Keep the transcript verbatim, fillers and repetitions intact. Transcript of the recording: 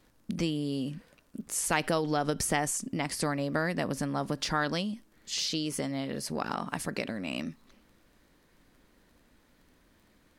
the psycho love obsessed next door neighbor that was in love with Charlie. She's in it as well. I forget her name.